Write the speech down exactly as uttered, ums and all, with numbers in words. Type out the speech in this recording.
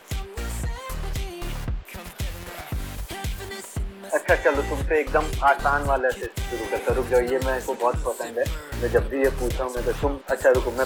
अच्छा चलो तुमसे एकदम आसान वाले से शुरू करता। रुक जाओ, ये मेरे को बहुत पसंद है, मैं जब भी ये पूछा हूँ मैं तो तुम अच्छा रुको मैं